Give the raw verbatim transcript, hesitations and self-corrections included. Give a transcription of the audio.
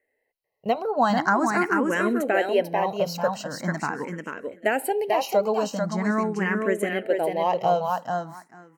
Number one, Number I was one, overwhelmed, I was overwhelmed by the amount, by the of, scripture of scripture in the Bible. In the Bible. That's something That's I struggle with in general when I'm presented with a lot of